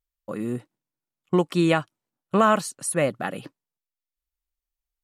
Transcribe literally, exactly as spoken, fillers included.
Lukija Lars Svedberg.